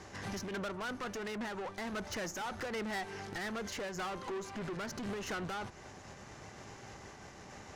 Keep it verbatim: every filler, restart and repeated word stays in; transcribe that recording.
जिसमें number one पर जो नेम है वो अहमद शहजाद का नेम है। अहमद शहजाद को उसकी डोमेस्टिक में शानदार